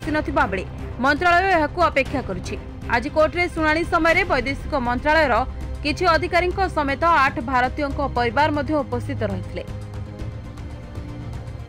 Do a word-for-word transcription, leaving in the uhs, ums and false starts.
नथिबा बेले मंत्रालय एहाकु अपेक्षा करुछि। आज कोर्टरे सुनानी समय वैदेशिक मंत्रालयर किछि अधिकारी समेत आठ भारतीयों परिवार मध्य उपस्थित रहिथिले।